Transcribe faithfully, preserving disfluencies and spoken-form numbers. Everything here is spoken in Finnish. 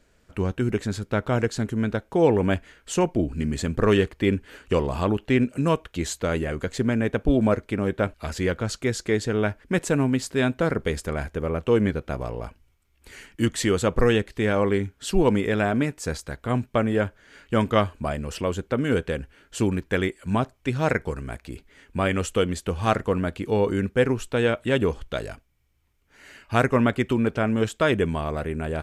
tuhatyhdeksänsataakahdeksankymmentäkolme Sopu-nimisen projektin, jolla haluttiin notkistaa jäykäksi menneitä puumarkkinoita asiakaskeskeisellä metsänomistajan tarpeista lähtevällä toimintatavalla. Yksi osa projektia oli Suomi elää metsästä -kampanja, jonka mainoslausetta myöten suunnitteli Matti Harkonmäki, mainostoimisto Harkonmäki Oy:n perustaja ja johtaja. Harkonmäki tunnetaan myös taidemaalarina ja